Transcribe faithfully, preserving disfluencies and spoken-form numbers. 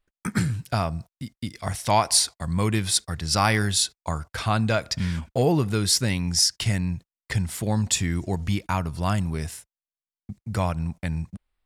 um, our thoughts, our motives, our desires, our conduct, mm. all of those things can conform to or be out of line with God and, and